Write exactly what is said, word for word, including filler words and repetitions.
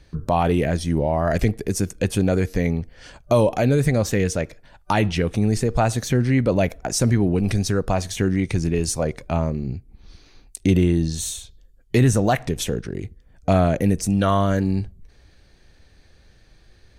body as you are. I think it's a, it's another thing. Oh, another thing I'll say is like, I jokingly say plastic surgery, but like some people wouldn't consider it plastic surgery because it is like, um, it is, it is elective surgery, uh, and it's non,